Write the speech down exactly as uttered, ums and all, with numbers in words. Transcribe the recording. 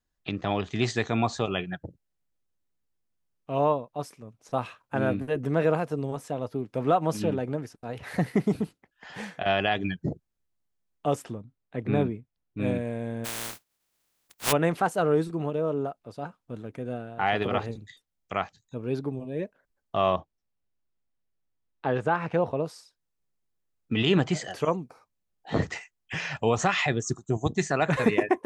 انت ما قلتليش ده كان مصري ولا اجنبي. اه اصلا صح، انا امم د- دماغي راحت انه مصري على طول. طب لا، مصري امم ولا اجنبي صحيح؟ آه لا، اجنبي. اصلا امم اجنبي. امم آه... هو انا ينفع اسال رئيس جمهوريه ولا لا، صح ولا كده عادي، تعتبر براحتك. هند؟ براحتك. طب رئيس جمهوريه. اه. ارزعها كده وخلاص. ليه ما تسأل؟ ترامب. هو صح، بس كنت المفروض تسأل اكتر يعني.